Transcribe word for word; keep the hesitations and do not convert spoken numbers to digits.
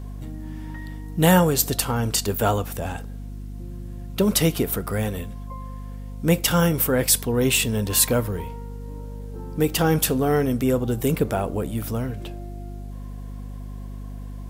Now is the time to develop that. Don't take it for granted. Make time for exploration and discovery. Make time to learn and be able to think about what you've learned.